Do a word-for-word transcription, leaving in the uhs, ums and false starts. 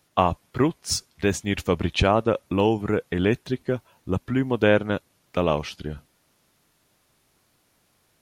A Pruz dess gnir fabrichada l'ouvra electrica la plü moderna dall'Austria.